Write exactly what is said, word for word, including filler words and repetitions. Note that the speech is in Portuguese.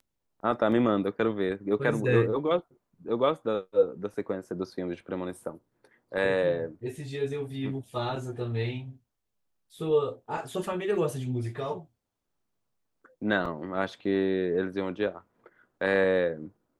Ah, tá, me manda, eu quero ver. Eu Pois quero, eu, é, eu gosto, eu gosto da, da sequência dos filmes de Premonição. pois é. É, Esses dias eu vi Mufasa também. Sua, ah, sua família gosta de musical? não, acho que eles iam odiar. É,